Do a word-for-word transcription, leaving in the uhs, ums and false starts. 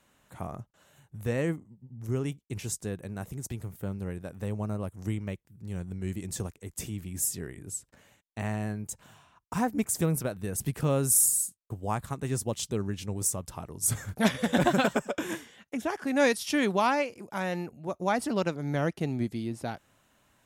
car. They're really interested, and I think it's been confirmed already, that they want to like remake, you know, the movie into like a T V series. And I have mixed feelings about this because why can't they just watch the original with subtitles? Exactly. No, it's true. Why and wh- why is there a lot of American movies that